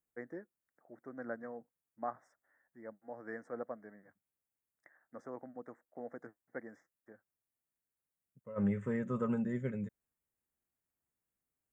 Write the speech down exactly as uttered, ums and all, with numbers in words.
veinte, justo en el año más, digamos, denso de la pandemia. No sé vos cómo, te- cómo fue tu experiencia. Para mí fue totalmente diferente.